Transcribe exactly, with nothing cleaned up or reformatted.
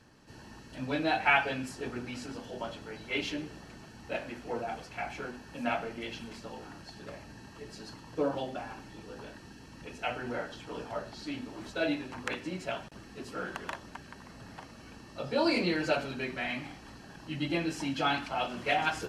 And when that happens, it releases a whole bunch of radiation that before that was captured, and that radiation is still around today. It's this thermal bath we live in. It's everywhere. It's really hard to see, but we've studied it in great detail. It's very real. A billion years after the Big Bang, you begin to see giant clouds of gas that